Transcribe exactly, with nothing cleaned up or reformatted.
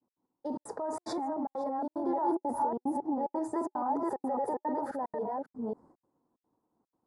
Its position by a meter of the seas leaves the North susceptible to Florida wind.